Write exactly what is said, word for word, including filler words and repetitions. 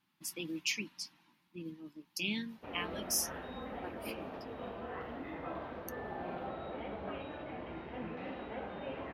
As they retreat, leaving only Dan, Alex, and Butterfield.